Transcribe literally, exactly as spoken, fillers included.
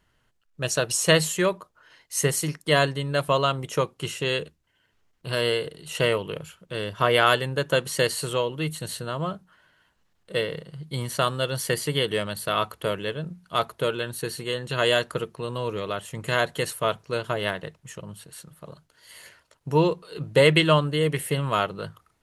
Mesela bir ses yok. Ses ilk geldiğinde falan birçok kişi e, şey oluyor. E, hayalinde tabii sessiz olduğu için sinema e, insanların sesi geliyor mesela aktörlerin. Aktörlerin sesi gelince hayal kırıklığına uğruyorlar. Çünkü herkes farklı hayal etmiş onun sesini falan. Bu Babylon diye bir film vardı.